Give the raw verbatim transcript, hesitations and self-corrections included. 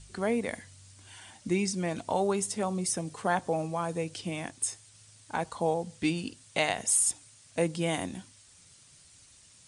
greater. These men always tell me some crap on why they can't. I call B S. Again,